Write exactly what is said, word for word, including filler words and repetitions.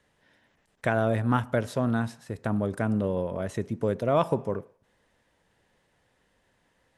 Cada vez más personas se están volcando a ese tipo de trabajo por